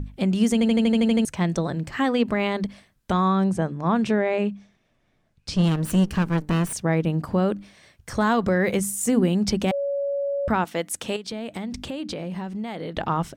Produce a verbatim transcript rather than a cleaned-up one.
and using Kendall and Kylie brand thongs and lingerie. T M Z covered this, writing, quote, Klauber is suing to get profits K J and K J have netted off